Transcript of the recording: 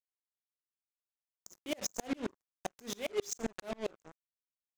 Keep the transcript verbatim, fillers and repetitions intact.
сбер салют а ты женишься на кого то